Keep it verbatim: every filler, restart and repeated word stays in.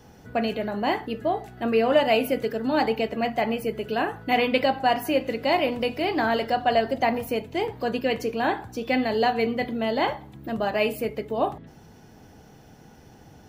பண்ணிட்டோம். நம்ம இப்போ நம்ம எவ்வளவு ரைஸ் எடுத்துக்கிறோமோ அதுக்கேற்ற மாதிரி தண்ணி சேர்த்துக்கலாம். நான் ரெண்டு கப் அரிசி எடுத்துருக்கேன். ரெண்டுக்கு நாலு கப் அளவுக்கு தண்ணி சேர்த்து கொதிக்க வச்சுக்கலாம். சிக்கன் நல்லா வெந்துட்டு மேல நம்ம ரைஸ் சேர்த்துக்குவோம்.